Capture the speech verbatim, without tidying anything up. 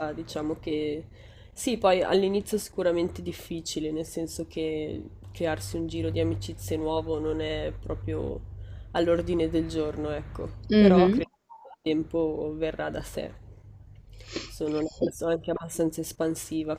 diciamo che sì, poi all'inizio è sicuramente difficile, nel senso che crearsi un giro di amicizie nuovo non è proprio all'ordine del giorno, ecco, però credo Mhm. che il tempo verrà da sé. Sono una persona anche abbastanza espansiva,